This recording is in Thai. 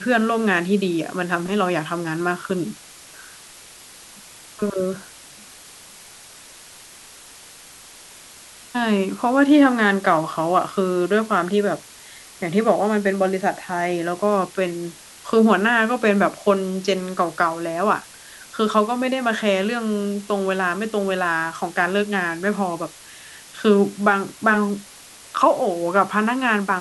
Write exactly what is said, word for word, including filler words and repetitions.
เพื่อนร่วมงานที่ดีอ่ะมันทำให้เราอยากทำงานมากขึ้นเออใช่เพราะว่าที่ทำงานเก่าเขาอ่ะคือด้วยความที่แบบอย่างที่บอกว่ามันเป็นบริษัทไทยแล้วก็เป็นคือหัวหน้าก็เป็นแบบคนเจนเก่าๆแล้วอ่ะคือเขาก็ไม่ได้มาแคร์เรื่องตรงเวลาไม่ตรงเวลาของการเลิกงานไม่พอแบบคือบางบางเขาโอ๋กับพนักงานบาง